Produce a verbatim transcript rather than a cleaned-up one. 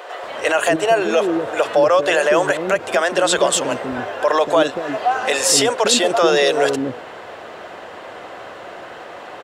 En Argentina los, los porotos y las legumbres prácticamente no se consumen, por lo cual el cien por ciento de nuestro